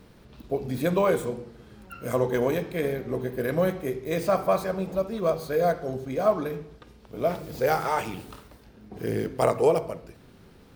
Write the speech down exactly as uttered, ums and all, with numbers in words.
Diciendo eso, a lo que voy es que lo que queremos es que esa fase administrativa sea confiable, ¿verdad? Que sea ágil eh, para todas las partes.